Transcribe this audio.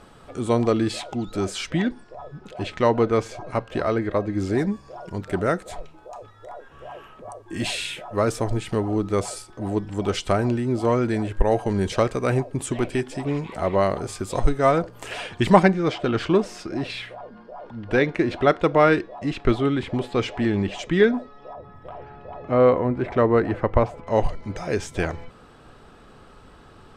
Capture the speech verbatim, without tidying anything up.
sonderlich gutes Spiel. Ich glaube, das habt ihr alle gerade gesehen und gemerkt. Ich weiß auch nicht mehr, wo, das, wo, wo der Stein liegen soll, den ich brauche, um den Schalter da hinten zu betätigen. Aber ist jetzt auch egal. Ich mache an dieser Stelle Schluss. Ich denke, ich bleibe dabei. Ich persönlich muss das Spiel nicht spielen. Äh, und ich glaube, ihr verpasst auch... Da ist der.